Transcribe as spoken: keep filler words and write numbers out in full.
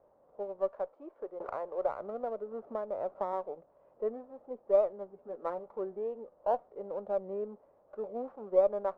provokativ für den einen oder anderen, aber das ist meine Erfahrung. Denn es ist nicht selten, dass ich mit meinen Kollegen oft in Unternehmen gerufen werde nach